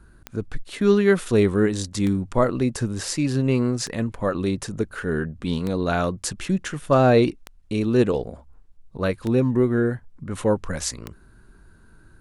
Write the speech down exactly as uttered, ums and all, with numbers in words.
The peculiar flavor is due partly to the seasonings and partly to the curd being allowed to putrefy a little, like Limburger, before pressing.